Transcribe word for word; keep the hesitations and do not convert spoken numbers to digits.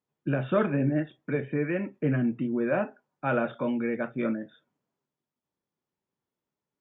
Las órdenes preceden en antigüedad a las congregaciones.